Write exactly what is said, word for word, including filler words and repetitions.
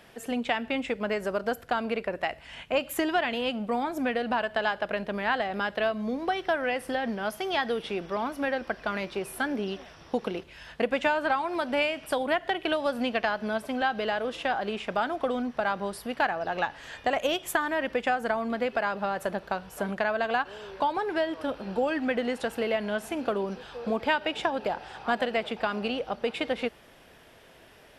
Wrestling चॅम्पियनशिपमध्ये जबरदस्त कामगिरी करतायत। एक सिल्वर आणि एक ब्रॉन्झ मेडल भारताला आतापर्यंत मिळालंय, मात्र Mumbaikar wrestler Narsing यादवची bronze medal पटकावण्याची संधी हुकली। रिपेचार्ज राऊंडमध्ये चौऱ्याहत्तर किलो वजनी गटात नरसिंगला बेलारूसच्या अली शबानूकडून पराभव स्वीकारावा लागला। त्याला एक सहानं रिपेचार्ज राऊंडमध्ये पराभवाचा धक्का सहन करावा लागला। कॉमनवेल्थ गोल्ड मेडलिस्ट असलेल्या नरसिंगकडून मोठ्या अपेक्षा होत्या, मात्र त्याची कामगिरी अपेक्षित अशी